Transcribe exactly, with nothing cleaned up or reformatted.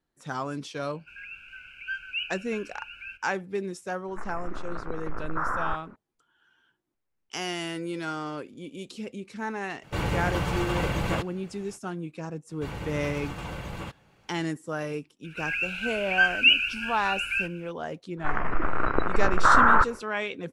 talent show. I think I've been to several talent shows where they've done this song, and you know, you you can't, you kind of gotta do it. You got, when you do this song, you gotta do it big, and it's like you got the hair and the dress, and you're like, you know, you gotta shimmy just right, and if